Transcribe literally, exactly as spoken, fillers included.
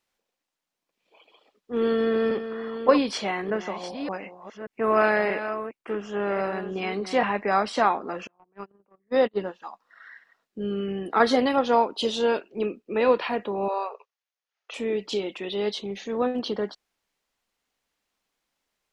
嗯，我以前的时候会，因为就是年纪还比较小的时候，没有那么多阅历的时候，嗯，而且那个时候其实你没有太多去解决这些情绪问题的